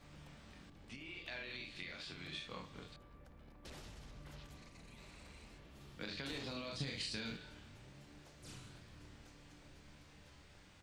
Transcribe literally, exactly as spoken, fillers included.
Det är det viktigaste budskapet. Jag ska leta några texter.